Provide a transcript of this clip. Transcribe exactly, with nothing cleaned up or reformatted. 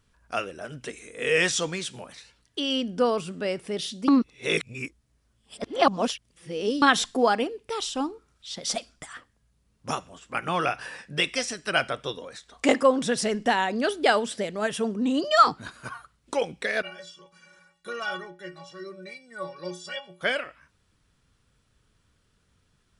Adelante, eso mismo es. Y dos veces diez. Digamos, C más cuarenta son sesenta. Vamos, Manola, ¿de qué se trata todo esto? Que con sesenta años ya usted no es un niño. ¿Con qué era eso? Claro que no soy un niño, lo sé, mujer.